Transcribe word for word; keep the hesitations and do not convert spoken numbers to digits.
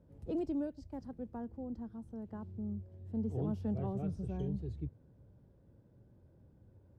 Irgendwie die Möglichkeit hat mit Balkon, Terrasse, Garten, finde ich es immer schön draußen zu sein. Es gibt